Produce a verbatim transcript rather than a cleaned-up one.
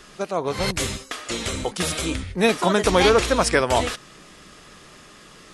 方はご存知、お気づきね、コメントもいろいろ来てますけども、